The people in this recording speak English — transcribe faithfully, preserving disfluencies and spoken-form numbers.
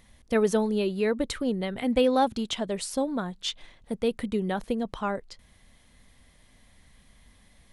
There was only a year between them, and they loved each other so much that they could do nothing apart.